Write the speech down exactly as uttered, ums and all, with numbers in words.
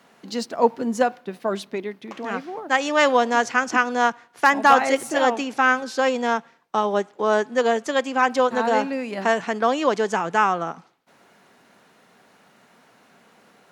It just opens up to First Peter two twenty-four. 那因为我呢常常呢翻到这这个地方，所以呢，呃，我我那个这个地方就那个很很容易我就找到了。